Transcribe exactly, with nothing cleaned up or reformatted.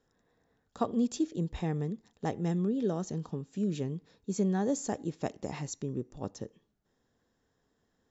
Cognitive impairment, like memory loss and confusion, is another side effect that has been reported.